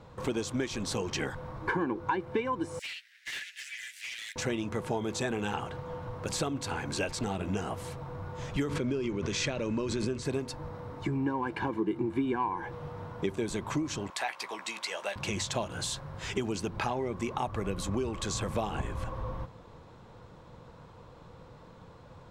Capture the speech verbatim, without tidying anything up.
for this mission, soldier. Colonel, I failed to... Training performance in and out, but sometimes that's not enough. You're familiar with the Shadow Moses incident? You know I covered it in V R. If there's a crucial tactical detail that case taught us, it was the power of the operative's will to survive.